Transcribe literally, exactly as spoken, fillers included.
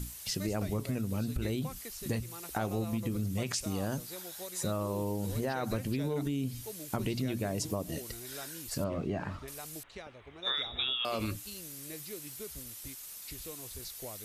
Actually, I'm working on one play that I will be doing next year. So yeah, but we will be updating you guys about that. So yeah. Um.